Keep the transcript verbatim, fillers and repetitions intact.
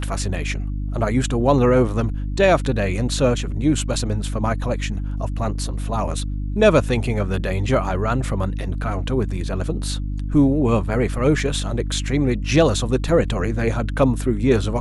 fascination, and I used to wander over them day after day in search of new specimens for my collection of plants and flowers, never thinking of the danger I ran from an encounter with these elephants, who were very ferocious and extremely jealous of the territory they had come through years of